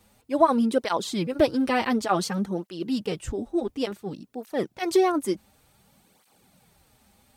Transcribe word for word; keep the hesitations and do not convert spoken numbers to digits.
有网民就表示，原本应该按照相同比例给储户垫付一部分，但这样子